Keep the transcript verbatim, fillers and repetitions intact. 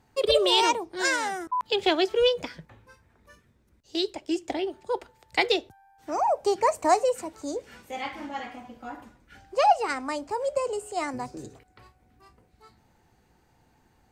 Primeiro. Ah, eu já vou experimentar. Eita, que estranho. Opa, cadê? Hum, que gostoso isso aqui. Será que a Amora quer que corte? Já, já, mãe. Tô me deliciando aqui.